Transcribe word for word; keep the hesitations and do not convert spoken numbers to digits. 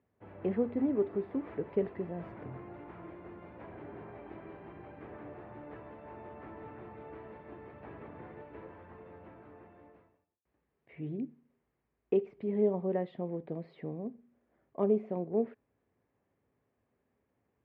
et retenez votre souffle quelques instants. Puis, expirez en relâchant vos tensions, en laissant gonfler